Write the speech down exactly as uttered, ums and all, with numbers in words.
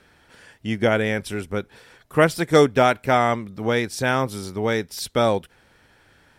you got answers. But Crestaco dot com, the way it sounds is the way it's spelled.